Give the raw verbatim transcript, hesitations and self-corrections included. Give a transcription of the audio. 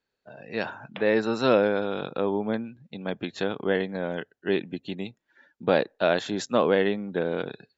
Uh, yeah, there is also a, a woman in my picture wearing a red bikini, but uh, she's not wearing the